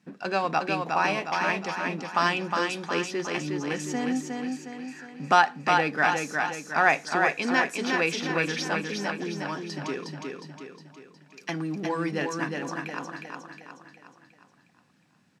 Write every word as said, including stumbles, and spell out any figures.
ago about being quiet, trying to find, find, find places and listen, but I digress. All right, so we're in that situation where there's something that we want to do, and we worry that it's not going to work out.